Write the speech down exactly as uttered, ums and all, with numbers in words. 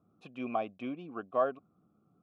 to do my duty regardless